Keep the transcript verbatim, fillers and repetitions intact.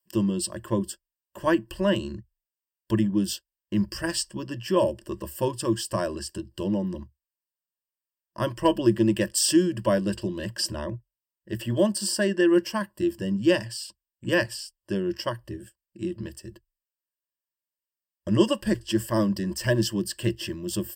them as, I quote, quite plain, but he was impressed with the job that the photo stylist had done on them. I'm probably going to get sued by Little Mix now. If you want to say they're attractive, then yes, yes, they're attractive, he admitted. Another picture found in Tenniswood's kitchen was of